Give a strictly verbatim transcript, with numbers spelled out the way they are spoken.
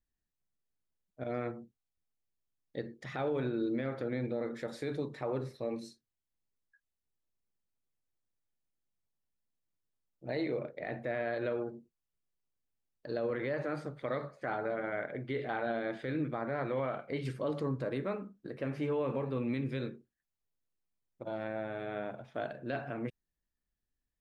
آه. اتحول مية وتمانين درجة، شخصيته اتحولت خالص. ايوه يعني انت لو لو رجعت مثلا اتفرجت على جي على فيلم بعدها اللي هو ايج اوف الترون تقريبا، اللي كان فيه هو برضه المين فيلن. ف... فلا